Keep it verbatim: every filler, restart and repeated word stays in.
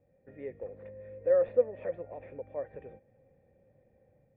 Vehicles. There are several types of optional parts such as